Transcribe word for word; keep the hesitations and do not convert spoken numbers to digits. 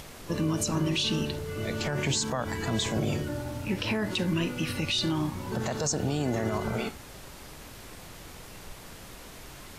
than what's on their sheet. A character's spark comes from you. Your character might be fictional, but that doesn't mean they're not real.